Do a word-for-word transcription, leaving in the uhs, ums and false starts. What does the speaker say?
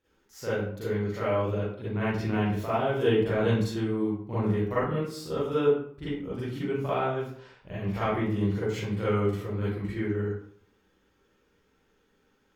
said during the trial that in nineteen ninety-five they got into one of the apartments of the of the Cuban Five and copied the encryption code from the computer.